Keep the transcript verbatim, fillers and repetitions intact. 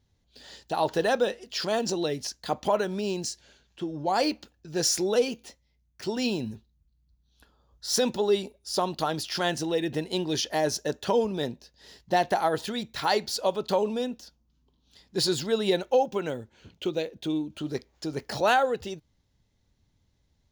The Alter Rebbe translates kapara means to wipe the slate clean. Simply, sometimes translated in English as atonement, that there are three types of atonement. This is really an opener to the to, to the to the clarity